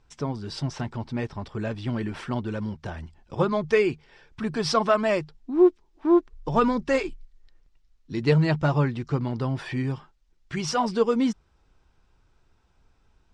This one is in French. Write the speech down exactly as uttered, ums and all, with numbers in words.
distance de cent cinquante mètres entre l'avion et le flanc de la montagne. « Remontez! Plus que cent vingt mètres! Oup, oup, remontez !» Les dernières paroles du commandant furent « Puissance de remise !»